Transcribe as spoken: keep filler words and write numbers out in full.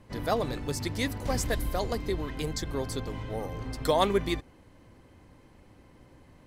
development was to give quests that felt like they were integral to the world. Gone would be